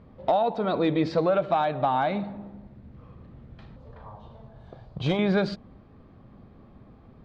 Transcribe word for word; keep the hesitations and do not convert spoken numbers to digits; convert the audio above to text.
ultimately be solidified by Jesus